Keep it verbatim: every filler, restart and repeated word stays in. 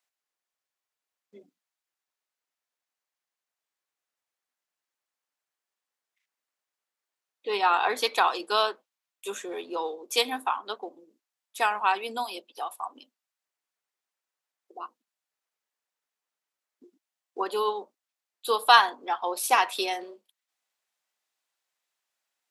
嗯。对呀，而且找一个就是有健身房的公寓，这样的话运动也比较方便。对吧？我就做饭，然后夏天